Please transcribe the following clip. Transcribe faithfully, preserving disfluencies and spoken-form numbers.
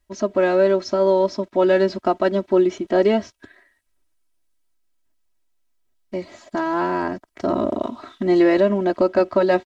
famosa por haber usado osos polares en sus campañas publicitarias. Exacto. En el verano una Coca-Cola